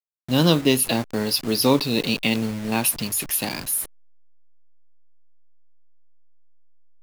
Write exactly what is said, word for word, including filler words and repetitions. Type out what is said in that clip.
None of these efforts resulted in any lasting success.